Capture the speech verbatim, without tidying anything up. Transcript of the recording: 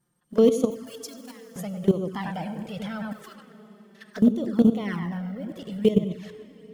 với số huy chương vàng giành được tại Đại hội thể thao. Ấn tượng hơn cả là Nguyễn Thị Huyền